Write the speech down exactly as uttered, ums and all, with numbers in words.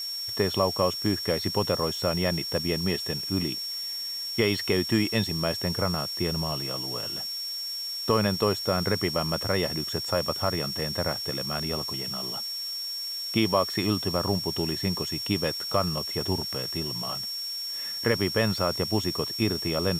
Yhteislaukaus pyyhkäisi poteroissaan jännittävien miesten yli ja iskeytyi ensimmäisten granaattien maalialueelle. Toinen toistaan repivämmät räjähdykset saivat harjanteen tärähtelemään jalkojen alla. Kiivaaksi yltyvä rumputuli sinkosi kivet, kannot ja turpeet ilmaan. Repi pensaat ja pusikot irti ja lensi